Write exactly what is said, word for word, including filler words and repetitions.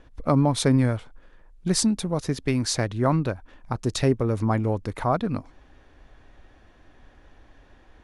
uh, Monseigneur, listen to what is being said yonder, at the table of my lord the Cardinal."